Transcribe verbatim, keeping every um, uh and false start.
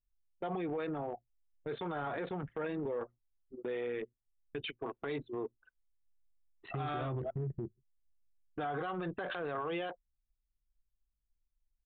Está muy bueno. Es una, es un framework de hecho por Facebook. Sí, Ah, claro, por ejemplo. la gran ventaja de React